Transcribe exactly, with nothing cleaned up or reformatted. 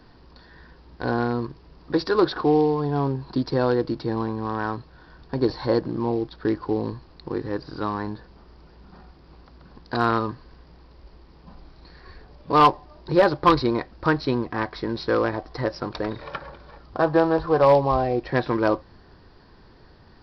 Um, but it still looks cool, you know, detail, yeah, detailing around. I guess head mold's pretty cool, the way the head's designed. Um, well, he has a punching punching action, so I have to test something. I've done this with all my Transformers out.